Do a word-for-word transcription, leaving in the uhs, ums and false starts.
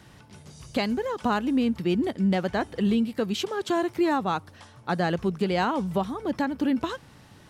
Canberra පාර්ලිමේන්තුවෙන් නැවතත් ලිංගික විෂමාචාර ක්‍රියාවක්. අදාළ පුද්ගලයා වහාම තනතුරෙන් පහත්.